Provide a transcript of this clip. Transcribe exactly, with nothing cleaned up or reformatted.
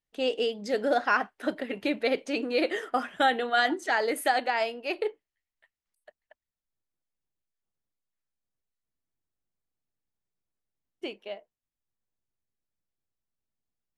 के एक जगह हाथ पकड़ के बैठेंगे और हनुमान चालीसा गाएंगे। ठीक है।